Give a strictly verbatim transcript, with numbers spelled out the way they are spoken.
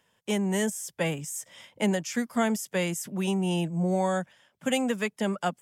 In this space, in the true crime space, we need more putting the victim up